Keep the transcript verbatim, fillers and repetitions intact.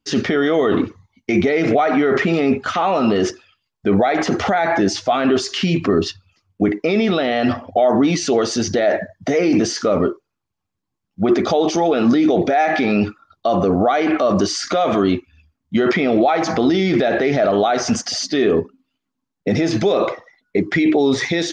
superiority. It gave white European colonists the right to practice finders keepers with any land or resources that they discovered. With the cultural and legal backing of the right of discovery, European whites believed that they had a license to steal. In his book, A People's His-